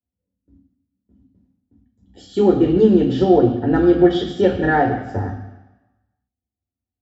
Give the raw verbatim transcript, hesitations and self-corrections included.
Все, верни мне Джой, она мне больше всех нравится.